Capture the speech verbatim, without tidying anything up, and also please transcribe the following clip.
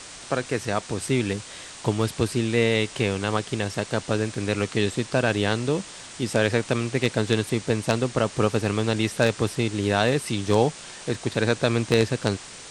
para que sea posible. ¿Cómo es posible que una máquina sea capaz de entender lo que yo estoy tarareando y saber exactamente qué canción estoy pensando para poder ofrecerme una lista de posibilidades y yo escuchar exactamente esa canción?